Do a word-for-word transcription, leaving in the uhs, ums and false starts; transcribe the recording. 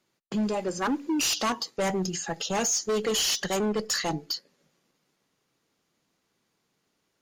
In der gesamten Stadt werden die Verkehrswege streng getrennt.